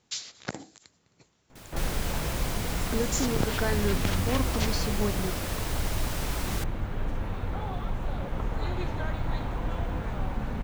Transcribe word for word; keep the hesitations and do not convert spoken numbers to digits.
Включи музыкальную подборку на сегодня.